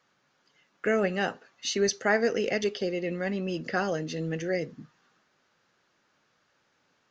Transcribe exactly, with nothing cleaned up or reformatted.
Growing up, she was privately educated in Runnymede College in Madrid.